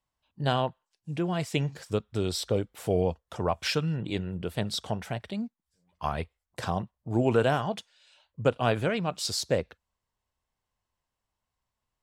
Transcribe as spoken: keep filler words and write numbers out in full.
Now, do I think that there's scope for corruption in defence contracting? I can't rule it out, but I very much suspect